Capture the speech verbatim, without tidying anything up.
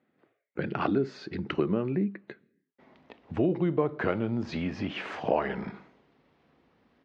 wenn alles in Trümmern liegt? Worüber können Sie sich freuen?